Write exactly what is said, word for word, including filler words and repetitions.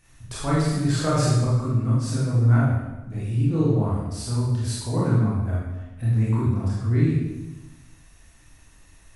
Twice we discussed but could not settle the matter. The evil one sowed discord among them, and they could not agree.